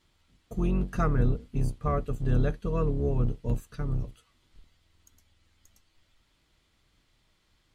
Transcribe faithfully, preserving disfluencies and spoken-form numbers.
Queen Camel is part of the electoral ward of Camelot.